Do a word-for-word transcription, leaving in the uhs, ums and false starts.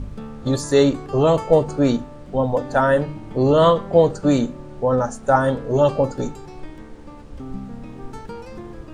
you say rencontrer one more time, rencontrer one last time, rencontrer.